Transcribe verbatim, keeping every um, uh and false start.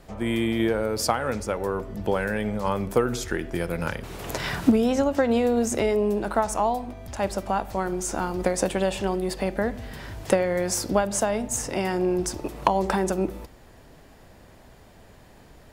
The uh, sirens that were blaring on third street the other night. We deliver news in across all types of platforms. Um, there's a traditional newspaper, there's websites, and all kinds of